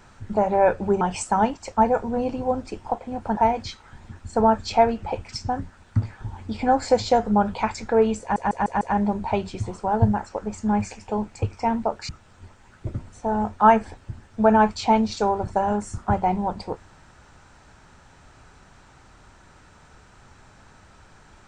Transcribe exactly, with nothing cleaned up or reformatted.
that are with my site. I don't really want it popping up on the page, so I've cherry picked them. You can also show them on categories as, as, as, and on pages as well, and that's what this nice little tick down box. So I've, when I've changed all of those, I then want to